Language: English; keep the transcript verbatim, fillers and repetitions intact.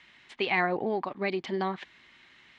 The arrow all got ready to laugh.